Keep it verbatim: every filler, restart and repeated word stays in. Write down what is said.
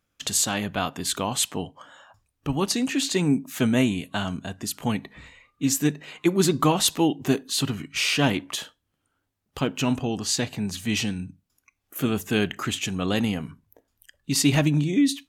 to say about this gospel. But what's interesting for me um, at this point is that it was a gospel that sort of shaped Pope John Paul the Second's vision for the third Christian millennium. You see, having used